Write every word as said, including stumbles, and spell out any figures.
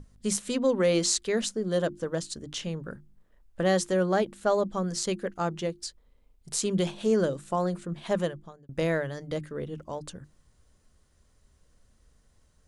These feeble rays scarcely lit up the rest of the chamber, but as their light fell upon the sacred objects, it seemed a halo falling from heaven upon the bare and undecorated altar.